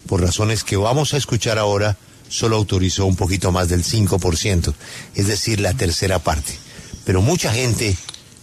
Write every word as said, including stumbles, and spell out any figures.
por razones que vamos a escuchar ahora, solo autorizó un poquito más del cinco por ciento, es decir, la tercera parte. Pero mucha gente